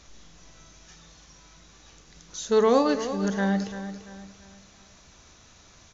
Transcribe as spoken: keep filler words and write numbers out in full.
суровый февраль